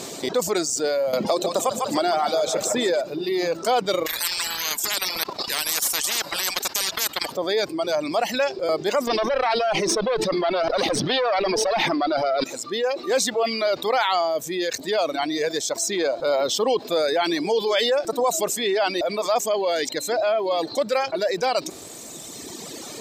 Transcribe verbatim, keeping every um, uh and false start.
تفرز أو تتفق معناها على شخصية اللي قادر فعلا يعني يستجيب لمتطلبات ومقتضيات معناها المرحلة بغض النظر على حساباتهم معناها الحزبية وعلى مصالحهم معناها الحزبية. يجب أن تراعى في اختيار يعني هذه الشخصية شروط يعني موضوعية تتوفر فيه يعني النظافة والكفاءة والقدرة على إدارة